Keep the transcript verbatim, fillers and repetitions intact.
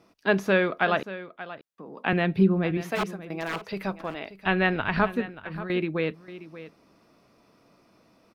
And so I like, so I like people, and then people maybe then say people something, maybe and I'll pick up on it, and then I have the really weird, really weird